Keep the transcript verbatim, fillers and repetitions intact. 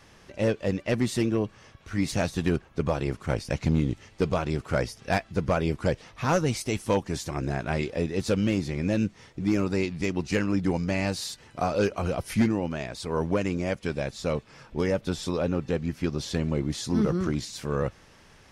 And every single priest has to do the body of Christ, that communion, the body of Christ, that, the body of Christ. How they stay focused on that, I, it's amazing. And then, you know, they, they will generally do a mass, uh, a, a funeral mass or a wedding after that. So we have to salute. I know, Deb, you feel the same way. We salute mm-hmm. our priests for a